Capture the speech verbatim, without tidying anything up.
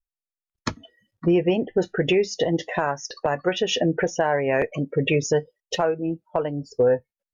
The event was produced and cast by British impresario and producer Tony Hollingsworth.